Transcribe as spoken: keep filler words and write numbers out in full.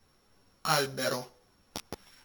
albero